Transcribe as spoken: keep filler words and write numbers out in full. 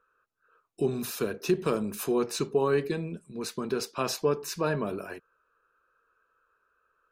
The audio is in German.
Um Vertippern vorzubeugen, muss man das Passwort zweimal eingeben.